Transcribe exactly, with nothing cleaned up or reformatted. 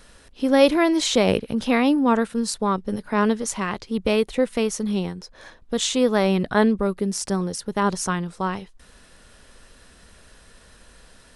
He laid her in the shade, and carrying water from the swamp in the crown of his hat, he bathed her face and hands, but she lay in unbroken stillness without a sign of life.